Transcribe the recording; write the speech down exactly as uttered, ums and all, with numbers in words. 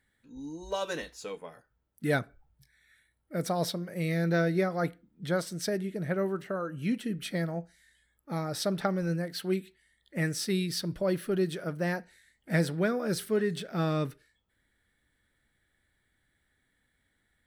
Loving it so far. Yeah. That's awesome. And uh, yeah, like Justin said, you can head over to our YouTube channel uh, sometime in the next week and see some play footage of that, as well as footage of